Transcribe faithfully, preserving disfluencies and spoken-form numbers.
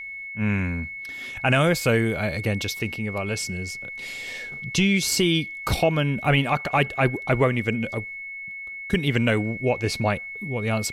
Mm. And I also, again, just thinking of our listeners, do you see common, I mean, I, I, I, I won't even, I couldn't even know what this might, what the answer